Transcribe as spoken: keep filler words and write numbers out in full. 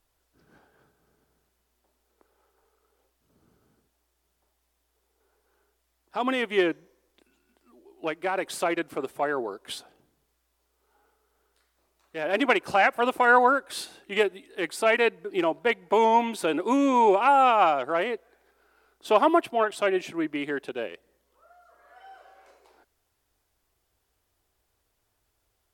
How many of you like got excited for the fireworks? Yeah, anybody clap for the fireworks? You get excited, you know, big booms and ooh, ah, right? So how much more excited should we be here today?